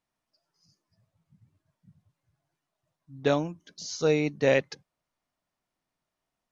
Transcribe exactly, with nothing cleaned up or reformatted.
Don't say that.